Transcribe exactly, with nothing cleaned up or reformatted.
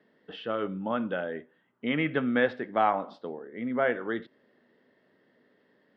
the show Monday any domestic violence story. Anybody that reaches